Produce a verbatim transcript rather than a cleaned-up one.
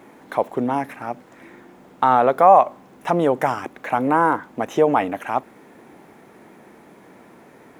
ขอบคุณมากครับอ่าแล้วก็ถ้ามีโอกาสครั้งหน้ามาเที่ยวใหม่นะครับ